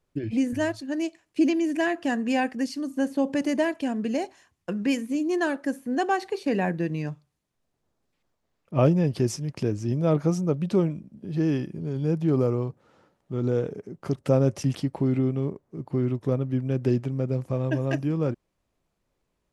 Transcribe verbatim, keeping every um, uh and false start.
Geçti. Bizler hani film izlerken bir arkadaşımızla sohbet ederken bile be- zihnin arkasında başka şeyler dönüyor. Aynen, kesinlikle. Zihnin arkasında bir ton şey, ne diyorlar o, böyle kırk tane tilki kuyruğunu kuyruklarını birbirine değdirmeden falan falan diyorlar.